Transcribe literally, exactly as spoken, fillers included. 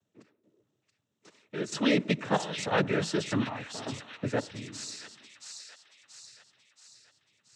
It's sweet because our dear sister Mars is at peace.